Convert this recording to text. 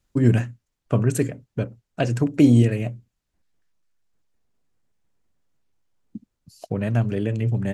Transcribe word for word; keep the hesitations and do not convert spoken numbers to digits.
กูอยู่นะผมรู้สึกอะแบบอาจจะทุกปีอะไรเงี้ยโหแนะนำเลยเรื่องนี้ผมแนะ